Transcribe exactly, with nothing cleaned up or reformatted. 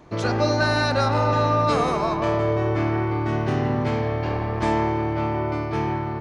trouble at all.